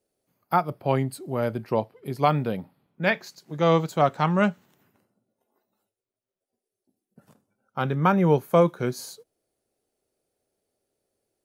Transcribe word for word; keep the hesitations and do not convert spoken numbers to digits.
at the point where the drop is landing. Next, we go over to our camera, and in manual focus,